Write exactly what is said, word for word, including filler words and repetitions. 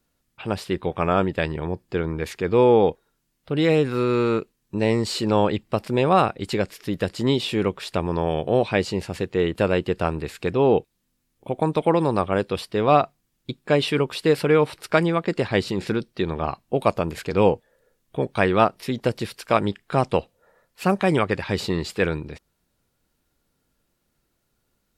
話していこうかなみたいに思ってるんですけど、とりあえず年始の一発目はいちがつついたちに収録したものを配信させていただいてたんですけど、ここのところの流れとしてはいっかい収録してそれをふつかに分けて配信するっていうのが多かったんですけど、今回はついたち、ふつか、みっかとさんかいに分けて配信してるんです。